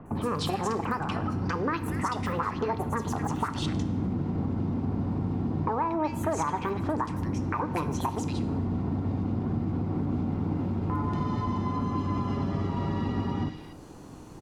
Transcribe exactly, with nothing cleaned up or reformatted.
Cat shared her own cargo, and Marty tried to find out who was responsible for the flop shot. Along with screwdriver from the toolbox. I don't blame him, Stretchy.